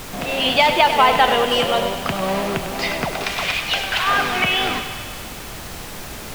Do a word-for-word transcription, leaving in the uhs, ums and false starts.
Y ya hacía falta reunirnos.